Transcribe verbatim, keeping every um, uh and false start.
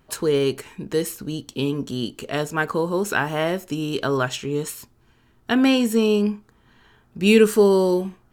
Twig, This Week in Geek. As my co-host, I have the illustrious, amazing, beautiful,